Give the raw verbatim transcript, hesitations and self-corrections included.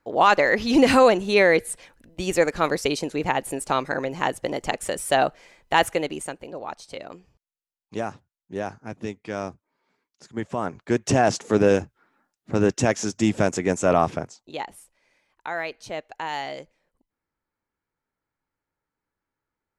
water, you know, and here it's, these are the conversations we've had since Tom Herman has been at Texas. So that's going to be something to watch too. Yeah. Yeah. I think uh, it's going to be fun. Good test for the, for the Texas defense against that offense. Yes. All right, Chip. Uh,